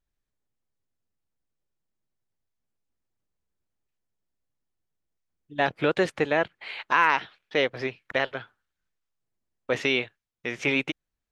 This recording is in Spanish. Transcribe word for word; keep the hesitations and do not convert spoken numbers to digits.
La flota estelar. Ah, sí, pues sí, claro. Pues sí. Eh, Si